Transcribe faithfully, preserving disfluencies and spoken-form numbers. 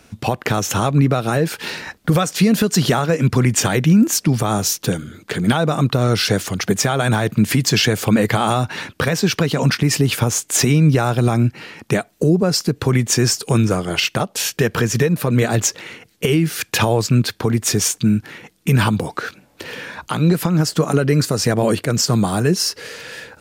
Podcast haben, lieber Ralf. Du warst vierundvierzig Jahre im Polizeidienst, du warst ähm, Kriminalbeamter, Chef von Spezialeinheiten, Vizechef vom L K A, Pressesprecher und schließlich fast zehn Jahre lang der oberste Polizist unserer Stadt, der Präsident von mehr als elftausend Polizisten in Hamburg. Angefangen hast du allerdings, was ja bei euch ganz normal ist,